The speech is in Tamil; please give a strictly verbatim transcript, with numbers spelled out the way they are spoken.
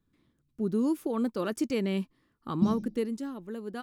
புது போன தொலைச்சிட்டேனே, அம்மாவுக்கு தெரிஞ்சா அவ்வளவுதான்.